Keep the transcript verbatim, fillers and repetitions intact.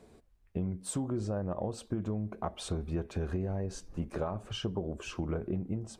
Im Zuge seiner Ausbildung absolvierte Reis die Graphische Berufsschule in Innsbruck.